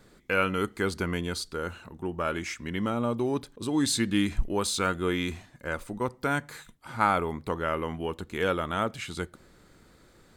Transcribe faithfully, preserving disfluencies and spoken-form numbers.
elnök kezdeményezte a globális minimáladót. Az o e cé dé országai elfogadták, három tagállam volt, aki ellenállt, és ezek